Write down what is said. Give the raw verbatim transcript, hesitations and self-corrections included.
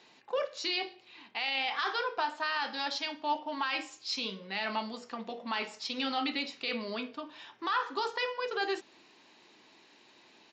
Curti. É, a do ano passado eu achei um pouco mais teen, né? Era uma música um pouco mais teen, eu não me identifiquei muito, mas gostei muito da decisão.